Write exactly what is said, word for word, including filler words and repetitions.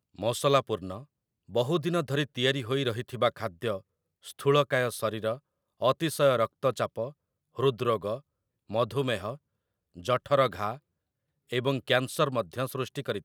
ମସଲାପୂର୍ଣ୍ଣ, ବହୁଦିନ ଧରି ତିଆରି ହୋଇ ରହିଥିବା ଖାଦ୍ୟ ସ୍ଥୂଳକାୟ ଶରୀର, ଅତିଶୟ ରକ୍ତଚାପ, ହୃଦ୍‌ରୋଗ, ମଧୁମେହ, ଜଠର ଘା ଏବଂ କ୍ୟାନ୍ସର ମଧ୍ୟ ସୃଷ୍ଟି କରିଥାଏ ।